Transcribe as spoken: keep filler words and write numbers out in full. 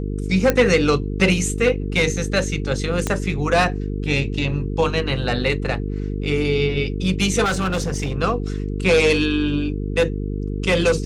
Fíjate de lo triste que es esta situación, esta figura que, que ponen en la letra. Eh, y dice más o menos así, ¿no? Que, el, de, que los